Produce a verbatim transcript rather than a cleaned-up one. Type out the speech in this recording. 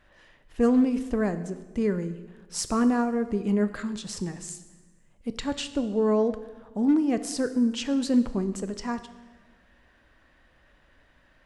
Filmy threads of theory spun out of the inner consciousness. It touched the world only at certain chosen points of attachment.